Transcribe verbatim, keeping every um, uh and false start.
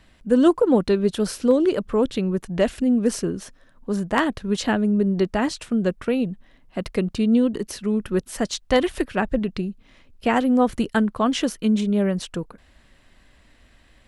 The locomotive, which was slowly approaching with deafening whistles, was that which, having been detached from the train, had continued its route with such terrific rapidity, carrying off the unconscious engineer and stoker.